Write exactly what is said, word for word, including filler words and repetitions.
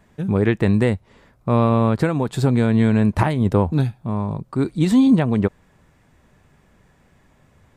뭐 이럴 때인데 어 저는 뭐 추석 연휴는 다행히도 네. 어 그 이순신 장군